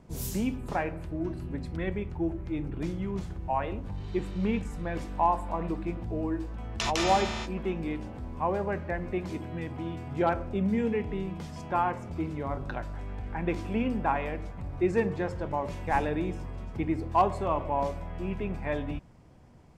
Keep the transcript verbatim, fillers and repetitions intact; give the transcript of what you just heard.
Deep fried foods which may be cooked in reused oil. If meat smells off or looking old, avoid eating it. However tempting it may be, your immunity starts in your gut. And a clean diet isn't just about calories, it is also about eating healthy,